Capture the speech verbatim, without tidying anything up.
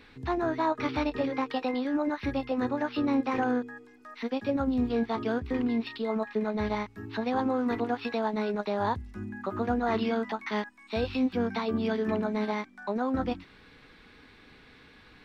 あの裏を課されてるだけで見るものすべて幻なんだろう。すべての人間が共通認識を持つのなら、それはもう幻ではないのでは？心のありようとか、精神状態によるものなら、各々別